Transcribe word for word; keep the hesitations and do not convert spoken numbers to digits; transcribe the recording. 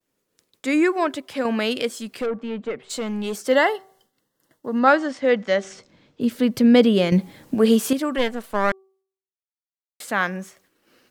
Do you want to kill me as you killed the Egyptian yesterday? When Moses heard this, he fled to Midian, where he settled as a foreigner with his sons.